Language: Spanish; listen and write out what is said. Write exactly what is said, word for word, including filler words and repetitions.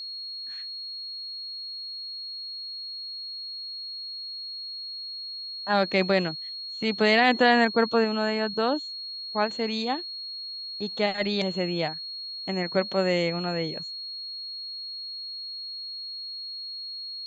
Ah, ok, bueno. Si pudieran entrar en el cuerpo de uno de ellos dos, ¿cuál sería y qué haría ese día en el cuerpo de uno de ellos?